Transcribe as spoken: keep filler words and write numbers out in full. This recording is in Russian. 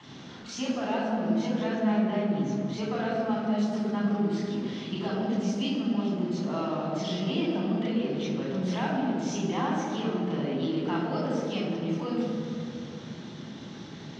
Все по-разному, у всех разный организм, все по-разному относятся к нагрузке. И кому-то действительно может быть, а, тяжелее, кому-то легче. Поэтому сравнивать себя с кем-то или кого-то с кем-то ни в коем